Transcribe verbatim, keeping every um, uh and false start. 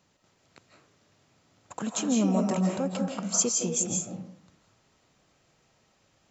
включи мне модерн токинг все песни